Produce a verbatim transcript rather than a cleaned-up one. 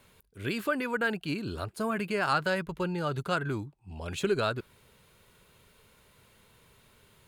Refund ఇవ్వడానికి లంచం అడిగే ఆదాయపు పన్ను అధికారులు మనుషులు కాదు.